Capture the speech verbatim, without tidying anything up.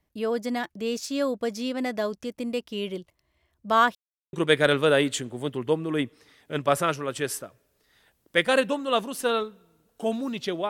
യോജന ദേശീയ ഉപജീവന ദൗത്യത്തിന്റെ കീഴിൽ ബാഹ്യ lucru pe care îl văd aici în cuvântul Domnului, în pasajul acesta, pe care Domnul a vrut să-l comunice